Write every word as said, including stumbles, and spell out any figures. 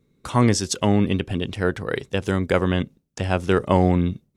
Kong is its own independent territory. They have their own government. They have their own